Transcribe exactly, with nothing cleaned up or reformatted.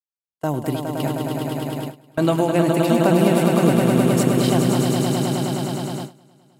och dricka. Men de vågar inte krypa ner från kullen och ge sig till känna.